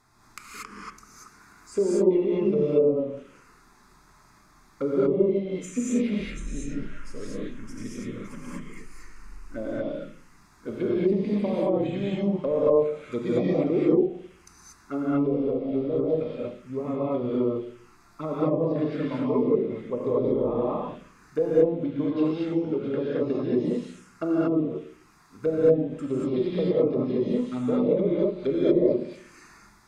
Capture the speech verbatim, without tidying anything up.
So we have a very simplified, sorry, uh, a very simplified view of the data flow, and uh, the level you have the other description on the whatever you are. Then we go through the logical entities, and then to the physical entities, and then the level.